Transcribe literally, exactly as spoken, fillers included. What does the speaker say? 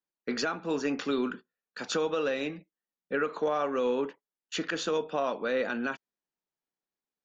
Examples include Catawba Lane, Iroquois Road, Chickasaw Parkway, and National.